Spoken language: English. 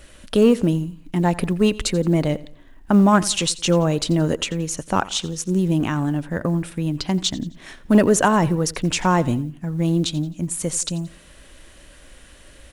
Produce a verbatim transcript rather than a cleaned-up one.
gave me, and I could weep to admit it, a monstrous joy to know that Teresa thought she was leaving Alan of her own free intention, when it was I who was contriving, arranging, insisting.